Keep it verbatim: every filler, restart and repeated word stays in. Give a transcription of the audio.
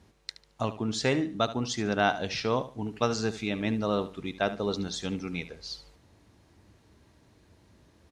El Consell va considerar això un clar desafiament de l'autoritat de les Nacions Unides.